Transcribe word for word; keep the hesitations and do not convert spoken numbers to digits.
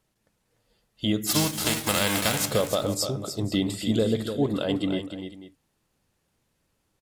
Hierzu trägt man einen Ganzkörperanzug, in den viele Elektroden eingenäht.